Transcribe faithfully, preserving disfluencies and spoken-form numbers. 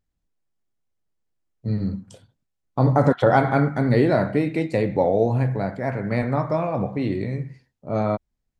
Ừ. Không, à, thật sự anh anh anh nghĩ là cái cái chạy bộ hay là cái Ironman nó có là một cái gì ấy,